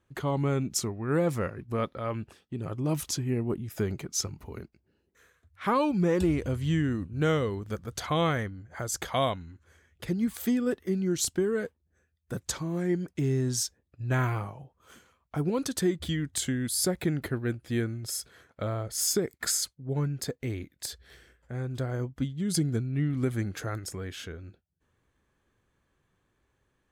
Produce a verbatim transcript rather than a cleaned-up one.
comments or wherever. But, um, you know, I'd love to hear what you think at some point. How many of you know that the time has come? Can you feel it in your spirit? The time is now. I want to take you to Second Corinthians uh, six, one to eight, and I'll be using the New Living Translation.